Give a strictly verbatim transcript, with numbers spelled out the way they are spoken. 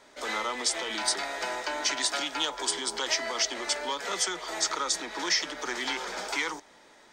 Панорама столицы. Через три дня после сдачи башни в эксплуатацию с Красной площади провели первый